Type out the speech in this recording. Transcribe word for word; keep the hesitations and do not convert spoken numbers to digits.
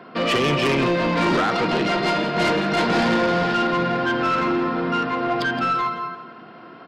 changing rapidly.